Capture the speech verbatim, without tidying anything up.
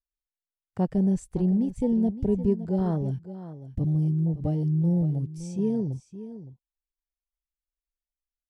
как она стремительно пробегала по моему больному телу,